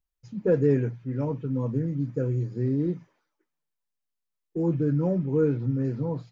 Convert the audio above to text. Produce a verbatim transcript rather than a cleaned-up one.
La citadelle fut lentement démilitarisée au de nombreuses maisons